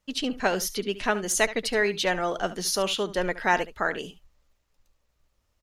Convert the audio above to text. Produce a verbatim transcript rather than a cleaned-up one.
teaching post to become the Secretary General of the Social Democratic Party.